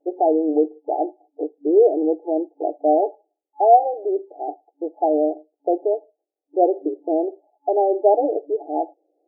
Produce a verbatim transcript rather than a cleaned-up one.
deciding which job to pursue and which one to let go. All of these tasks require focus, dedication, and are better if you have